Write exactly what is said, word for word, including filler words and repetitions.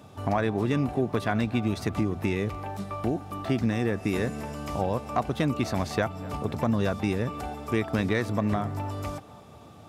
हमारे भोजन को पचाने की जो स्थिति होती है वो ठीक नहीं रहती है और अपचन की समस्या उत्पन्न हो जाती है। पेट में गैस बनना,